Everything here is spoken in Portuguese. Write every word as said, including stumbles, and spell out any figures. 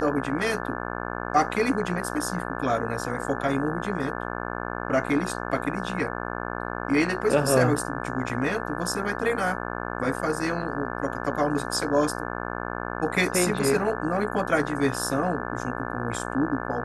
o rudimento, aquele rudimento específico, claro, né? Você vai focar em um rudimento para aquele, para aquele dia. E aí depois que encerra o estudo de rudimento, você vai treinar, vai fazer um, um tocar uma música que você gosta. Porque Entendi. se você não, não encontrar diversão junto com o estudo, com